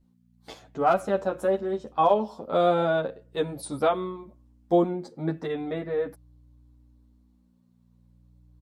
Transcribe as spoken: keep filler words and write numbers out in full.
Du hast ja tatsächlich auch äh, im Zusammenbund mit den Mädels